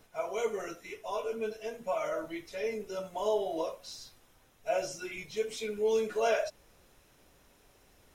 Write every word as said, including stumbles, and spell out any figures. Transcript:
However, the Ottoman Empire retained the Mameluks as the Egyptian ruling class.